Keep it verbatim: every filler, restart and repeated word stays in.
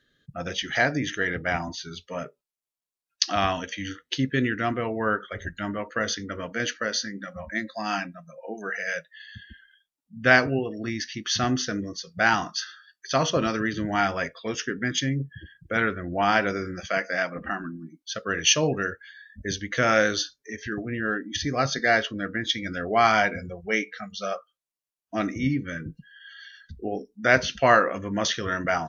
uh, that you have these great imbalances. But uh, if you keep in your dumbbell work, like your dumbbell pressing, dumbbell bench pressing, dumbbell incline, dumbbell overhead, that will at least keep some semblance of balance. It's also another reason why I like close grip benching better than wide, other than the fact that I have a permanently separated shoulder, is because if you're when you're you see lots of guys when they're benching and they're wide and the weight comes up uneven, well, that's part of a muscular imbalance.